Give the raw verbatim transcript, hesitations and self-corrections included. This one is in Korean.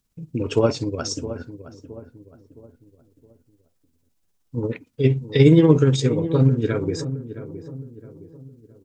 뭐 좋아지는 것 같습니다. 어, A- A님은 그럼 지금 어떤 일하고 계세요?